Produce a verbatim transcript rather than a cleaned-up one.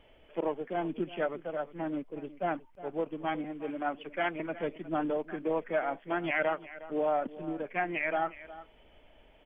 فڕۆکەکانی تورکیا بەسەر ئاسمانی کوردستان بە بردومانی هەندێک لە ناوچەکان ئێمە تاکیدمان لەوە کردەوە کە ئاسمانی عێراق و سنوورەکانی عێراق